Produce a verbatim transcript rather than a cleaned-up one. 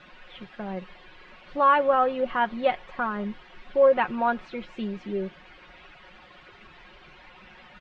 she cried. "Fly while you have yet time, before that monster sees you."